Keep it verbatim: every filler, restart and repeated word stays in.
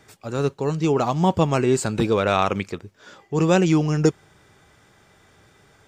அதாவது குழந்தையோட அம்மா அப்பா மேலேயே சந்தேகம் வர ஆரம்பிக்குது. ஒருவேளை இவங்க ரெண்டு